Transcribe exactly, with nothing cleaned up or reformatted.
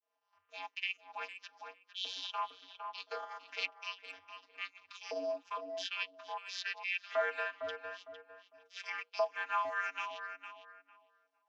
Walking wait, wait, some home from City of Ireland for about an hour, an hour, an hour, an hour.